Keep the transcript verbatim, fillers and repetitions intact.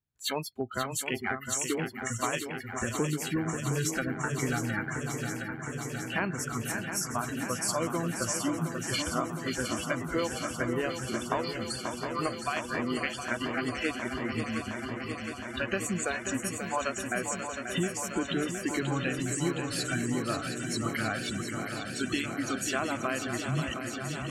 Aktionsprogramms gegen Aggressionsgewalt der Bundesjugendministerin Angela Merkel. Kern des Konzepts war die Überzeugung, dass jugendliche Straftäter durch Empörung, Verlehrung und Ausschluss und noch weiter in die Rechtsradikalität getrieben werden. Stattdessen seien sie zuvörderst als hilfsbedürftige Modernisierungsverlierer zu begreifen, zu denen die Sozialarbeiter nicht